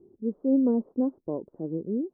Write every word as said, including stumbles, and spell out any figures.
You've seen my snuff box, haven't you?